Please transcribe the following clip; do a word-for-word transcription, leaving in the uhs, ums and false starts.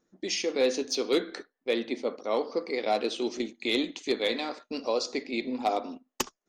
Typischerweise zurück, weil die Verbraucher gerade so viel Geld für Weihnachten ausgegeben haben.